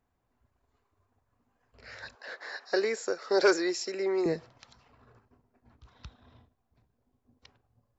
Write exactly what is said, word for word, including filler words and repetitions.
алиса развесели меня